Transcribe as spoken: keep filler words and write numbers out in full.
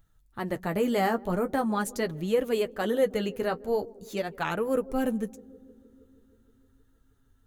அந்த கடையில பரோட்டா மாஸ்டர் வியர்வைய கல்லுல தெளிக்கிறப்போ எனக்கு அருவருப்பா இருந்துச்சு.